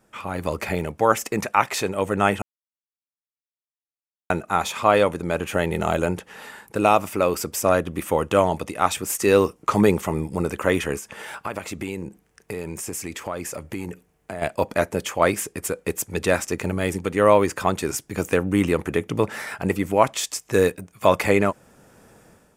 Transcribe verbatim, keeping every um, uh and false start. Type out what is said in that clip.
High volcano burst into action overnight and ash high over the Mediterranean island. The lava flow subsided before dawn, but the ash was still coming from one of the craters. I've actually been in Sicily twice. I've been uh, up Etna twice. It's a, it's majestic and amazing, but you're always conscious because they're really unpredictable. And if you've watched the volcano